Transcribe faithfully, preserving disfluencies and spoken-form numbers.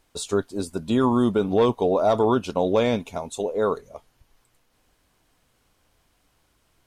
The district is the Deerrubin Local Aboriginal Land Council area.